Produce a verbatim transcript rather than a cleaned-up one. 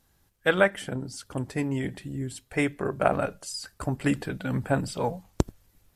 Elections continue to use paper ballots completed in pencil.